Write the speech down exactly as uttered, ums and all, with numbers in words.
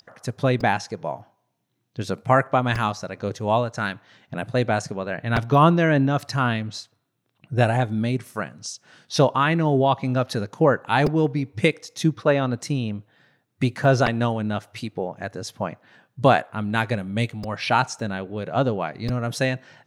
to play basketball. There's a park by my house that I go to all the time, and I play basketball there. And I've gone there enough times that I have made friends. So I know walking up to the court, I will be picked to play on a team because I know enough people at this point. But I'm not going to make more shots than I would otherwise. You know what I'm saying?